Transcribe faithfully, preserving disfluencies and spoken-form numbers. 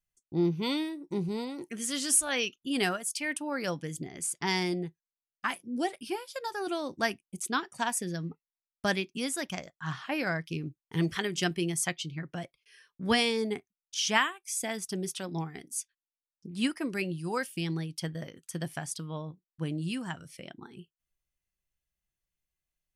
Mm-hmm. Mm-hmm. This is just like, you know, it's territorial business. And I, what, here's another little, like, it's not classism, but it is like a, a hierarchy. And I'm kind of jumping a section here. But when Jack says to Mister Lawrence, you can bring your family to the, to the festival when you have a family.